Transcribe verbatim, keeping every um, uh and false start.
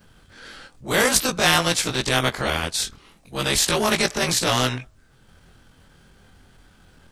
Where's the balance for the Democrats when they still want to get things done,